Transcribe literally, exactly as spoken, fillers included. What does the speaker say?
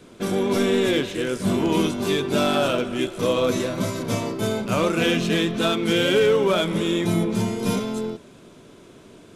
Foi Jesus te dá vitória, não rejeita meu amigo.